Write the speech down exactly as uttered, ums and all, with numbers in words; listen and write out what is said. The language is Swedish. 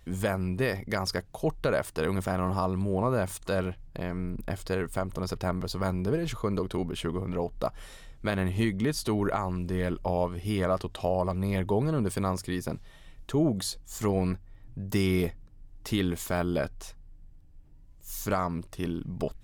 vände ganska kort därefter, ungefär en och en halv månad efter, eh, efter femtonde september så vände vi den tjugosjunde oktober tjugohundraåtta. Men en hyggligt stor andel av hela totala nedgången under finanskrisen togs från det tillfället fram till botten.